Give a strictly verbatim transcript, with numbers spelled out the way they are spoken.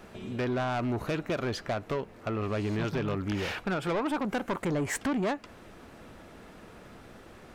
de la mujer que rescató a los balleneros del olvido. Bueno, se lo vamos a contar porque la historia